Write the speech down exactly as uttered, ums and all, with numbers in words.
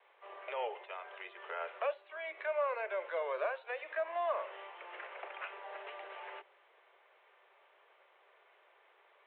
No, Tom, three's a crowd. Us three? Come on, I don't go with us. Now you come along.